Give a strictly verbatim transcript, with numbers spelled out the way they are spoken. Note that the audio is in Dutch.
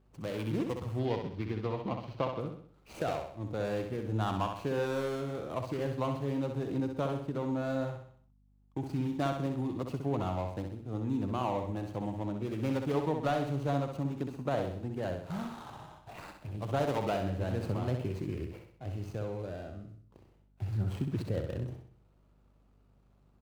Weet je niet? Dat gevoel had ik weekend, dat was Max Verstappen. Ja, want uh, daarna Max, uh, als hij ergens langs ging in het, in het karretje, dan uh, hoeft hij niet na te denken hoe, wat zijn voornaam was, denk ik. Dat is niet normaal als mensen allemaal van hem willen. Ik denk dat hij ook wel blij zou zijn dat zo'n weekend voorbij is. Wat denk jij? Als wij er al blij mee zijn. Dat is wel lekker is, Erik. Als je zo, um, als je zo'n superster bent,